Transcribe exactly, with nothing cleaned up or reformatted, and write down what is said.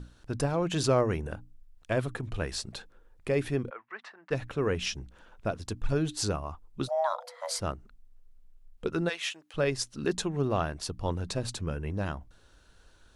The Dowager Tsarina, ever complacent, gave him a written declaration that the deposed Tsar was not her son. But the nation placed little reliance upon her testimony now.